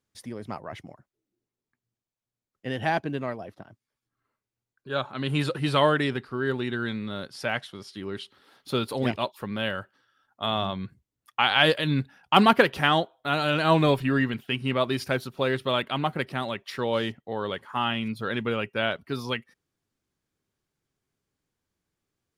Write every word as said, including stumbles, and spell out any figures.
Steelers Mount Rushmore. And it happened in our lifetime. Yeah, I mean, he's he's already the career leader in uh, sacks for the Steelers, so it's only yeah. up from there. Um, I, I and I'm not going to count. I, I don't know if you were even thinking about these types of players, but like I'm not going to count like Troy or like Hines or anybody like that because it's like